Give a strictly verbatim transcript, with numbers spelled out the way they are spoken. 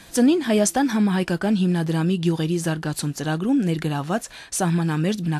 Ծնին Հայաստան համահայկական հիմնադրամի գյուղերի զարգացում ծրագրում ներգրավված սահմանամերձ